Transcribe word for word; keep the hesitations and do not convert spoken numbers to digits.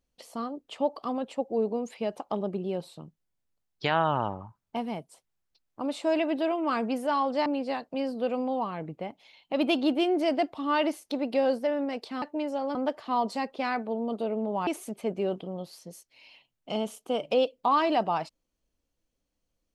Sen çok ama çok uygun fiyata alabiliyorsun. Ya. Evet. Ama şöyle bir durum var. Vize alacak mıyız durumu var bir de. Ya bir de gidince de Paris gibi gözde bir mekan mıyız alanında kalacak yer bulma durumu var. Bir site diyordunuz siz. E, site e, A ile baş.